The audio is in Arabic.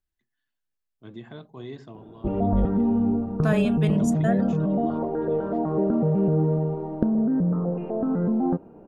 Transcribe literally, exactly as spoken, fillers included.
فدي حاجة كويسة والله يعني. طيب بالنسبة بالتوفيق إن شاء لنا الله.